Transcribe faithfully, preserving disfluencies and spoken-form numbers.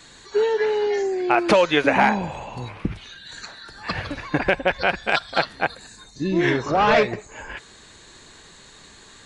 I told you it's a hat. Jesus Why? Christ.